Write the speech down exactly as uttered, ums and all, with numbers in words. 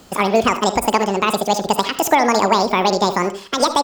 This R N really helped, and it puts the government in an embarrassing situation because they have to squirrel money away for a rainy day fund, and yet they